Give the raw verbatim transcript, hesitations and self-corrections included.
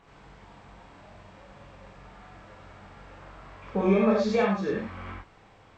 我原本是这样子